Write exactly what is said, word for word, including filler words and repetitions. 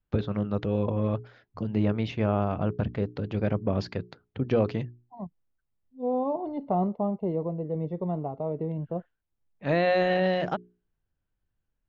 Poi sono andato con degli amici a- al parchetto a giocare a basket. Tu giochi? Ah, io ogni tanto anche io con degli amici, com'è andata? Avete vinto? Eh,